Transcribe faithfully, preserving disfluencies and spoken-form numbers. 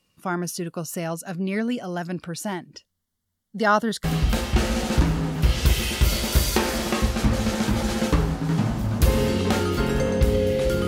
pharmaceutical sales of nearly eleven percent. The authors...